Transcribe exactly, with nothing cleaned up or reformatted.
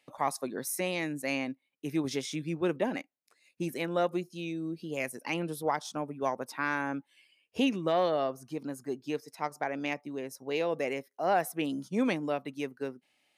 cross for your sins. And if it was just you, he would have done it. He's in love with you. He has his angels watching over you all the time. He loves giving us good gifts. It talks about in Matthew as well that if us being human love to give good